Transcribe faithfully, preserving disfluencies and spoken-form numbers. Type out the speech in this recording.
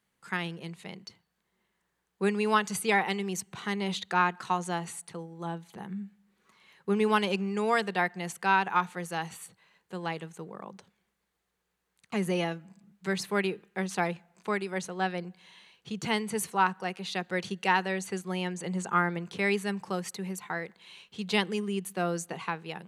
crying infant. When we want to see our enemies punished, God calls us to love them. When we want to ignore the darkness, God offers us the light of the world. Isaiah verse forty, or sorry, forty verse eleven, he tends his flock like a shepherd. He gathers his lambs in his arm and carries them close to his heart. He gently leads those that have young.